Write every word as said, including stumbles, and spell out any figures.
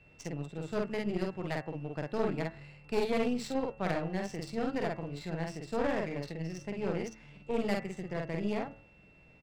se mostró sorprendido por la convocatoria que ella hizo para una sesión de la Comisión Asesora de Relaciones Exteriores en la que se trataría